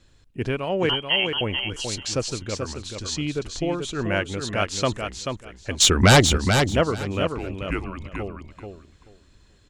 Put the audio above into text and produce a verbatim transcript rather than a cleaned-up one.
It had always, it always point with successive governments to see that poor Sir Magnus got something, and Sir Magnus had never been left together in the cold.